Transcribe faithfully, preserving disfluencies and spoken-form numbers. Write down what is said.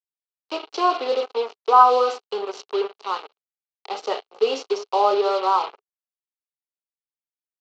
Picture beautiful flowers in the springtime, except this is all year round.